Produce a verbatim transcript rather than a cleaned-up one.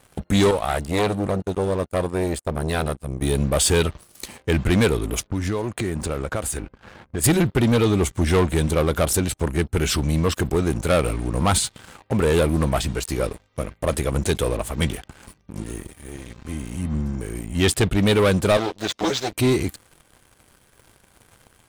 Pío ayer durante toda la tarde, esta mañana también va a ser el primero de los Pujol que entra en la cárcel. Decir el primero de los Pujol que entra en la cárcel es porque presumimos que puede entrar alguno más. Hombre, hay alguno más investigado. Bueno, prácticamente toda la familia. Y, y, y este primero ha entrado después de que